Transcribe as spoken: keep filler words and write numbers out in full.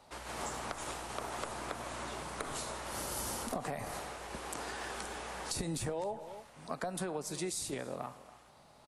OK， 请求啊，干脆我直接写的啦。